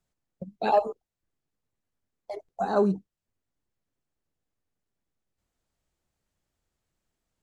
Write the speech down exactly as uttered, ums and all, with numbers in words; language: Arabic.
قوي قوي.